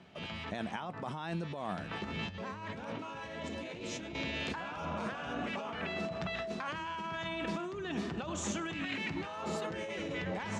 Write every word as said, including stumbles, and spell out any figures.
and Out Behind the Barn. I got my education out behind the barn. I ain't fooling, no siree, no siree. That's